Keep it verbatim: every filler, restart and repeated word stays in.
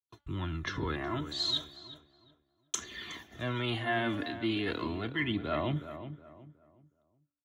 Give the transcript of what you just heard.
one troy ounce. Then we have the Liberty Bell,